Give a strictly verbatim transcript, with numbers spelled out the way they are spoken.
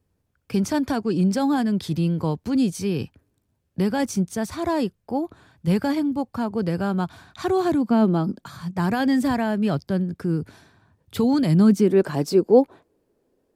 괜찮다고 인정하는 길인 것 뿐이지 내가 진짜 살아있고 내가 행복하고 내가 막 하루하루가 막 아, 나라는 사람이 어떤 그 좋은 에너지를 가지고